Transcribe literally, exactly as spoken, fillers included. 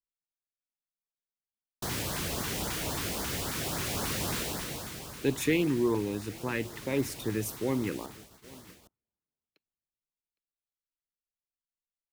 The chain rule is applied twice to this formula.